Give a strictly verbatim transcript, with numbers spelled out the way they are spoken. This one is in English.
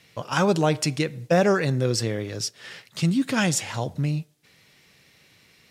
Well, I would like to get better in those areas. Can you guys help me?